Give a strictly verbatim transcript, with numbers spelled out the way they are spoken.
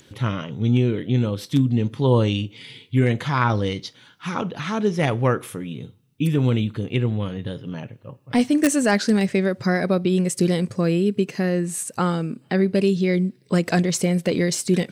time when you're, you know, student employee, you're in college. How how does that work for you? Either one of you can, either one, it doesn't matter. Go. I think this is actually my favorite part about being a student employee because um, everybody here like understands that you're a student